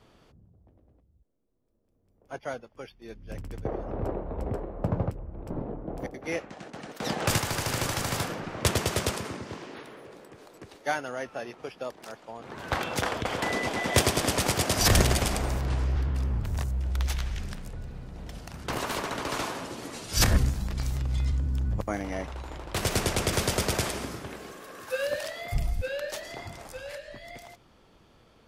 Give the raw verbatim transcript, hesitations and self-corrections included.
I tried to push the objective again. I could get guy on the right side. He pushed up in our spawn. Planning A.